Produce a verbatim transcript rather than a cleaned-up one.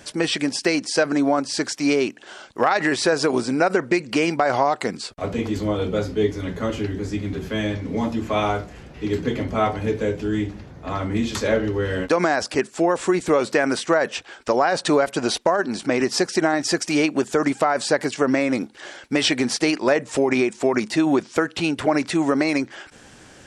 It's Michigan State seventy-one sixty-eight. Rogers says it was another big game by Hawkins. I think he's one of the best bigs in the country because he can defend one through five. He can pick and pop and hit that three. Um, he's just everywhere. Domask hit four free throws down the stretch, the last two after the Spartans made it sixty-nine sixty-eight with thirty-five seconds remaining. Michigan State led forty-eight forty-two with thirteen twenty-two remaining.